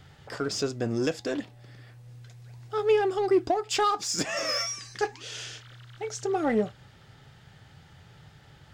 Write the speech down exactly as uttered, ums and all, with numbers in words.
Curse has been lifted. Mommy, I'm hungry pork chops! Thanks to Mario.